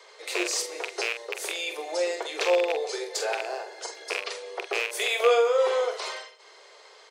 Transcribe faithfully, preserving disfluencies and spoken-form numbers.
Kiss me, fever when you hold me tight. Fever.